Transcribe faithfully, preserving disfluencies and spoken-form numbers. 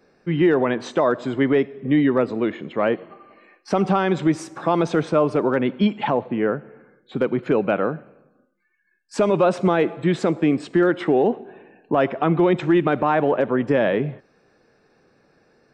New year, when it starts, is we make New Year resolutions, right? Sometimes we promise ourselves that we're going to eat healthier so that we feel better. Some of us might do something spiritual, like I'm going to read my Bible every day.